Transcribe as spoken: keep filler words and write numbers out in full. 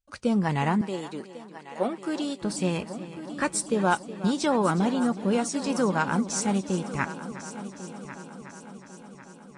店が並んでいる。コンクリート製。かつてはにじょう余りの子安地蔵が安置されていた。